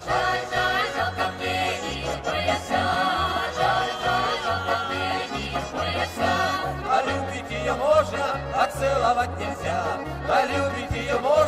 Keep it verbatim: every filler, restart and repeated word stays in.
А любить ее можно, а целовать нельзя. А любить ее можно.